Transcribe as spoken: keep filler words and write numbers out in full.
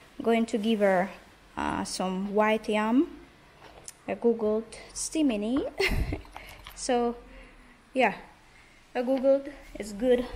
Going to give her uh, some white yam. I googled stimini. So yeah, I googled, it's good